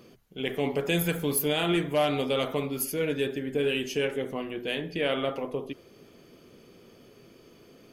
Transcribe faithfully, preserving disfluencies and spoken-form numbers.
Le competenze funzionali vanno dalla conduzione di attività di ricerca con gli utenti alla prototipazione.